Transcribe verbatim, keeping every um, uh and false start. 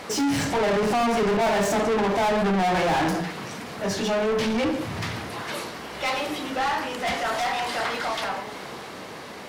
Pour la défense des droits à la santé mentale de Montréal. Est-ce que j'en ai oublié? Karine Philibert, les infirmières et infirmiers comptables.